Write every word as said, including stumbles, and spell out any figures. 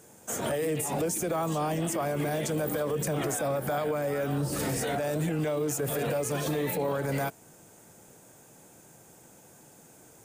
It's listed online, so I imagine that they'll attempt to sell it that way, and then who knows if it doesn't move forward in that.